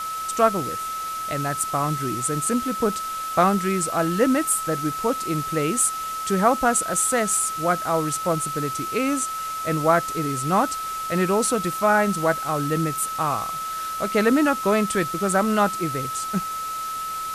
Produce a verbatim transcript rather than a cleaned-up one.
struggle with, and that's boundaries. And simply put, boundaries are limits that we put in place to help us assess what our responsibility is and what it is not, and it also defines what our limits are. Okay, let me not go into it because I'm not Yvette.